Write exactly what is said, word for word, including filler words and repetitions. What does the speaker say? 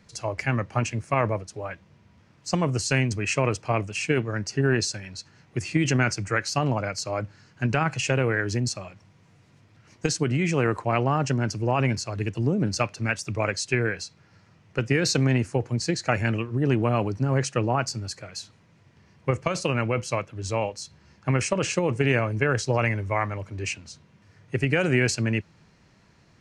A tall camera punching far above its weight. Some of the scenes we shot as part of the shoot were interior scenes, with huge amounts of direct sunlight outside and darker shadow areas inside. This would usually require large amounts of lighting inside to get the luminance up to match the bright exteriors. But the Ursa Mini four point six K handled it really well with no extra lights in this case. We've posted on our website the results, and we've shot a short video in various lighting and environmental conditions. If you go to the Ursa Mini